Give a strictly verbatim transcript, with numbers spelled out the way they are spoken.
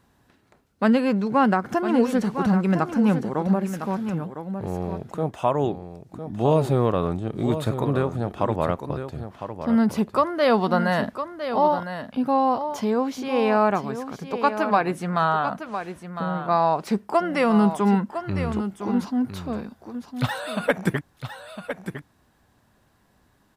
만약에 누가 낙타님 옷을 자꾸 당기면 낙타님은 뭐라고 말했을 것 같아요? 어, 그냥 바로 어, 뭐 하세요라든지 이거 제 건데요 그냥 바로 말할 것 같아요. 저는 제 건데요보다는 제 건데요보다는 어, 이거 제 옷이에요라고 했을 것 같아요. 똑같은 말이지만 똑같은 말이지만 뭔가 제 건데요는 좀 조금 상처예요. 조금 상처예요.